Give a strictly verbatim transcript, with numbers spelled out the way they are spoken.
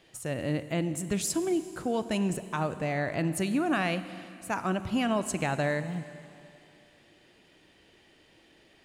So, and there's so many cool things out there. And so you and I sat on a panel together